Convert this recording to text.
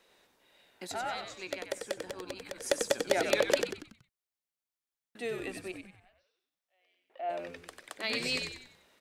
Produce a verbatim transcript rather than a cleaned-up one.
It eventually gets through the whole ecosystem. Yeah. So do is we um, now you need